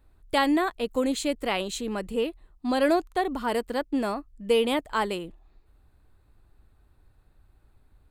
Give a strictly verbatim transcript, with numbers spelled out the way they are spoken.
त्यांना एकोणीसशे त्र्याऐंशी मध्ये मरणोत्तर भारतरत्न देण्यात आले.